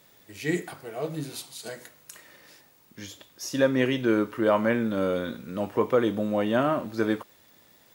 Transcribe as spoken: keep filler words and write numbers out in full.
Et j'ai, après la loi de mille neuf cent cinq... Juste, si la mairie de Plouermel n'emploie pas les bons moyens, vous avez